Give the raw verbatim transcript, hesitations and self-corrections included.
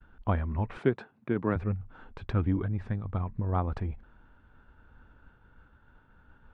I am not fit, dear brethren, to tell you anything about morality.